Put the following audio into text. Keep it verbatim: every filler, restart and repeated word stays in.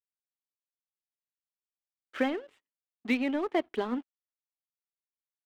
Friends, do you know that plants